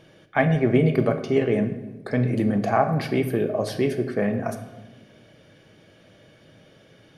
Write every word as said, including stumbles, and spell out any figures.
Einige wenige Bakterien können elementaren Schwefel aus Schwefelquellen assimilieren.